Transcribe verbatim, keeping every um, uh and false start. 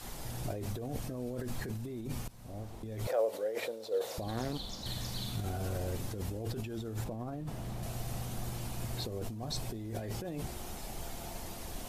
I don't know what it could be. Well, the calibrations are fine. Uh, the voltages are fine. So it must be, I think,